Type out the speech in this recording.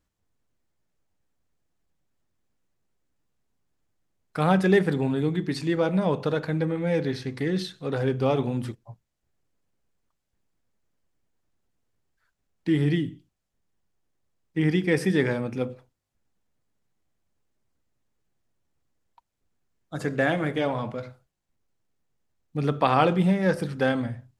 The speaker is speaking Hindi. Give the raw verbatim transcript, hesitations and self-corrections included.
कहाँ चले फिर घूमने, क्योंकि पिछली बार ना उत्तराखंड में मैं ऋषिकेश और हरिद्वार घूम चुका हूँ। टिहरी। टिहरी कैसी जगह है मतलब? अच्छा, डैम है क्या वहाँ पर? मतलब पहाड़ भी हैं या सिर्फ डैम है?